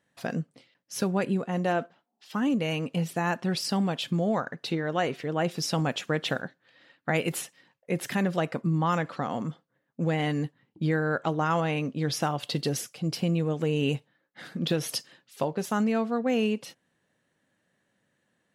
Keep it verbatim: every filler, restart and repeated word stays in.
often. So what you end up finding is that there's so much more to your life. Your life is so much richer, right? It's, it's kind of like monochrome when you're allowing yourself to just continually just focus on the overweight,